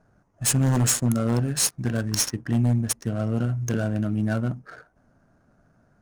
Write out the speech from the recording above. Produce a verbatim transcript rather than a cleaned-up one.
Es uno de los fundadores de la disciplina investigadora de la denominada